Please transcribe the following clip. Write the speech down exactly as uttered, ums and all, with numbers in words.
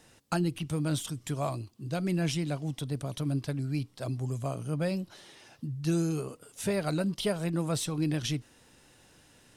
un équipement structurant d'aménager la route départementale huit en boulevard urbain, de faire l'entière rénovation énergétique